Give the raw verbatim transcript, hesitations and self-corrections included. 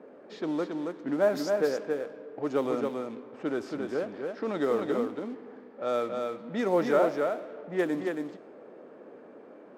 beş yıllık üniversite, üniversite hocalığın süresince, süresince şunu gördüm. Şunu gördüm. Ee, bir hoca, hoca diyelim, diyelim ki